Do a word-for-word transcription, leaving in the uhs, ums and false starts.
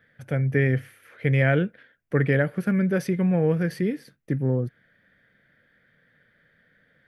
bastante f- genial, porque era justamente así como vos decís, tipo,